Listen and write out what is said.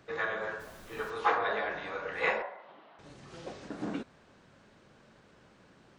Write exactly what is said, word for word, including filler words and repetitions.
கனகர் திரு புஷ்பராஜ அண்ணி அவர்களே,